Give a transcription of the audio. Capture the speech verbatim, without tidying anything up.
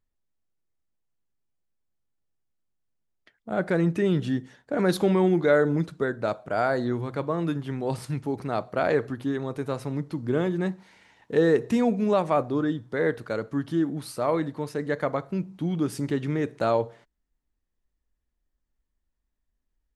Ah, cara, entendi. Cara, mas como é um lugar muito perto da praia, eu vou acabar andando de moto um pouco na praia, porque é uma tentação muito grande, né? É, tem algum lavador aí perto, cara? Porque o sal, ele consegue acabar com tudo, assim, que é de metal.